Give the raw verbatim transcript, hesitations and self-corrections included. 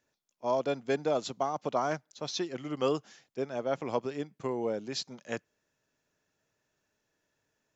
Og den venter altså bare på dig. Så se at lytte med. Den er i hvert fald hoppet ind på uh, listen af